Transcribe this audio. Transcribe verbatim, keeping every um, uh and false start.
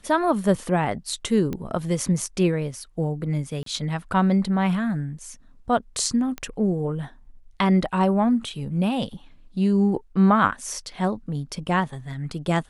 Some of the threads, too, of this mysterious organization have come into my hands, but not all. And I want you, nay, you must help me to gather them together.